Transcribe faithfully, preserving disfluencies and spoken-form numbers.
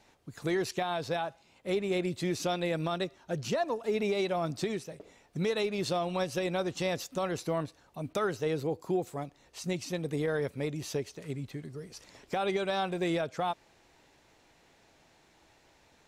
with clear skies out. eighty, eighty-two Sunday and Monday. A gentle eighty-eight on Tuesday. The mid eighties on Wednesday. Another chance of thunderstorms on Thursday as a little cool front sneaks into the area from eighty-six to eighty-two degrees. Got to go down to the uh, trop.